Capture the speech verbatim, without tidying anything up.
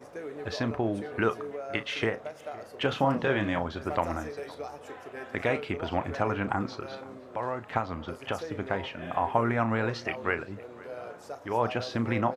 The simple, look, it's shit, just won't do in the eyes of the dominators. The gatekeepers want intelligent answers. Borrowed chasms of justification are wholly unrealistic, really. You are just simply not